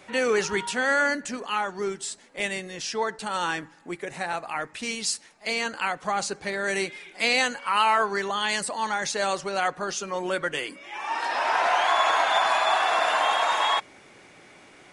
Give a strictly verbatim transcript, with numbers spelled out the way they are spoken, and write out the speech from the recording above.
do is return to our roots, and in a short time we could have our peace and our prosperity and our reliance on ourselves with our personal liberty.